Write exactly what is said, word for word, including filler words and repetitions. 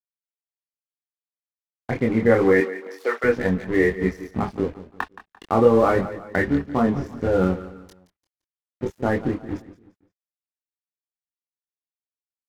I can evaluate surface and create this muscle. Although I I do find the the cyclic